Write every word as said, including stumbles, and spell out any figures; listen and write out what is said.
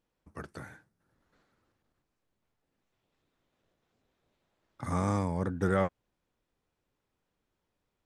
पड़ता है। हाँ, और डरा